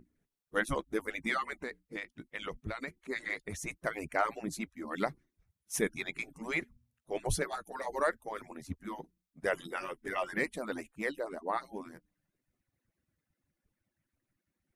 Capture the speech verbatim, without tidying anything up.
Por eso, definitivamente, eh, en los planes que existan en cada municipio, ¿verdad? Se tiene que incluir cómo se va a colaborar con el municipio de la, de la derecha, de la izquierda, de abajo. De...